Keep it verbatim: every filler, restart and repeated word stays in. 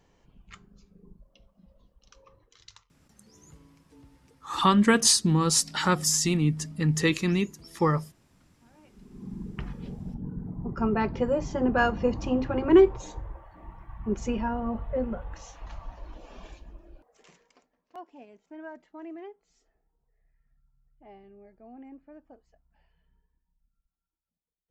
Hundreds must have seen it and taken it for a... We'll come back to this in about fifteen to twenty minutes and see how it looks. Okay, it's been about twenty minutes and we're going in for the close-up.